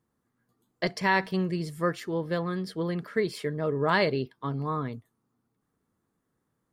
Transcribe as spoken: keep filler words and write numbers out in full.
Attacking these virtual villains will increase your notoriety online.